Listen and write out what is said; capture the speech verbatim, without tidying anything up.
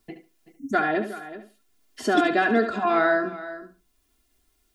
drive. So I got in her car.